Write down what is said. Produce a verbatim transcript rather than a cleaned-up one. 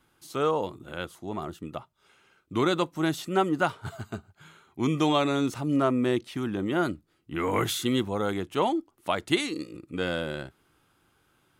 있어요. 네, 수고 많으십니다. 노래 덕분에 신납니다. 운동하는 삼남매 키우려면 열심히 벌어야겠죠? 파이팅! 네.